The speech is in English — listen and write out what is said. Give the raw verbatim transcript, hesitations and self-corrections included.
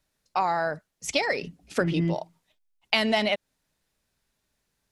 are scary for mm-hmm. people. And then it